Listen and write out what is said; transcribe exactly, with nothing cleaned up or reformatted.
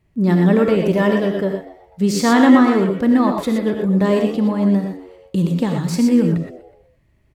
ഞങ്ങളുടെ എതിരാളികൾക്ക് വിശാലമായ ഉൽപ്പന്ന ഓപ്ഷനുകൾ ഉണ്ടായിരിക്കുമോ എന്ന് എനിക്ക് ആശങ്കയുണ്ട്.